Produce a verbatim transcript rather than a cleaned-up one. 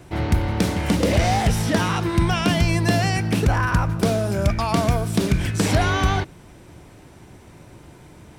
Ich hab meine Klappe offen. So